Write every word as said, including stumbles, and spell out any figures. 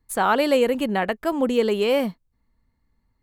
சாலைல இறங்கி நடக்க முடியலையே.